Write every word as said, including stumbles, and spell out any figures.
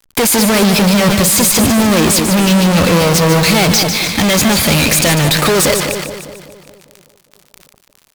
This is where you can hear a persistent noise ringing in your ears or your head, and there's nothing external to cause it.